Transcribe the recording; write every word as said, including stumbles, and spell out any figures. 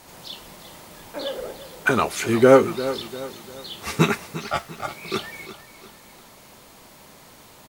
And off you go.